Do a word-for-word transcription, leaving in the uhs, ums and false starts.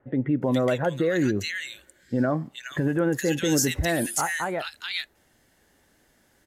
people and they're like, how dare you? You know? Because they're doing the same thing with the ten. I, I got